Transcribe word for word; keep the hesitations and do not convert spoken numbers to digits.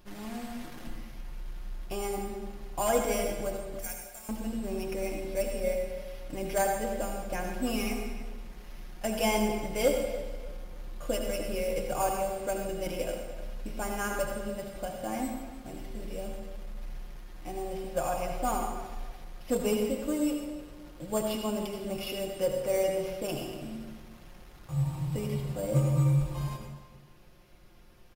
And all I did was drag the song into FluentMaker, and it's right here, and I dragged this song down here. Again, this clip right here is the audio from the video. You find that by clicking this plus sign right next to the video, and then this is the audio song. So basically, what you want to do is make sure that they're the same. So you just play it.